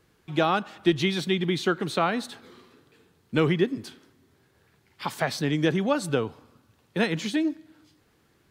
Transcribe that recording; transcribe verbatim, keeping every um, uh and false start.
God. Did Jesus need to be circumcised? No, he didn't. How fascinating that he was, though. Isn't that interesting?